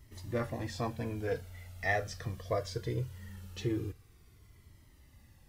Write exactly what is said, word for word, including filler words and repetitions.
It's definitely something that adds complexity to